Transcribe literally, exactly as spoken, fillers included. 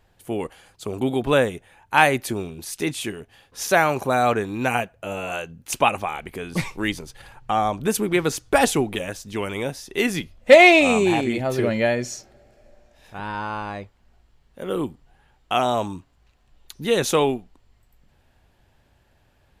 for. So on Google Play, iTunes, Stitcher, SoundCloud, and not uh, Spotify because reasons. Um, this week we have a special guest joining us, Izzy. Hey, um, happy how's to... it going, guys? Hi. Hello. Um, yeah, so